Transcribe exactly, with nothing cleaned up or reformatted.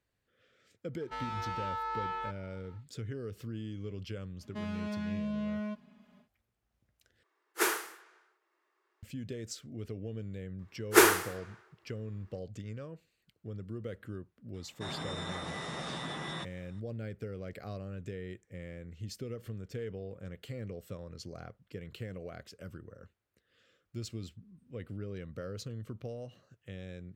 a bit beaten to death, but uh, so here are three little gems that were new to me anyway. A few dates with a woman named Jo Bal- Joan Baldino when the Brubeck group was first starting out. And one night they're like out on a date, and he stood up from the table and a candle fell in his lap, getting candle wax everywhere. This was like really embarrassing for Paul, and